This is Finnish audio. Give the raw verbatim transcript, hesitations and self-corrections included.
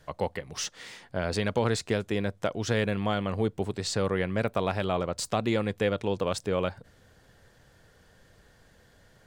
kokemus. Siinä pohdiskeltiin, että useiden maailman huippufutisseurojen merta lähellä olevat stadionit eivät luultavasti ole